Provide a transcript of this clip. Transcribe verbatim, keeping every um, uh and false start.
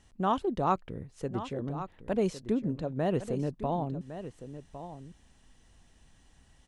Not a doctor, said the German, but a student of medicine at Bonn.